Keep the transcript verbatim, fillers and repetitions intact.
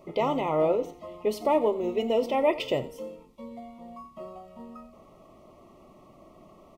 down arrows, your sprite will move in those directions.